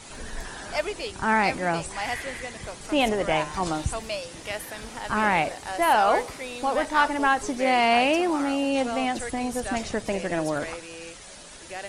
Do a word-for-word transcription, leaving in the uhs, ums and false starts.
Everything. All right, everything. Girls. My husband's going to cook. It's the end of the day, almost. Homemade. Guess I'm having All right, a so sour cream what we're talking about today, let me advance things. Let's make sure things are going to work.